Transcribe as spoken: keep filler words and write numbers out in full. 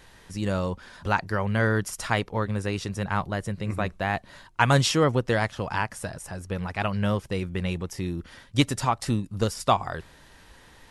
you know, Black Girl Nerds type organizations and outlets and things mm-hmm. like that. I'm unsure of what their actual access has been like. I don't know if they've been able to get to talk to the stars.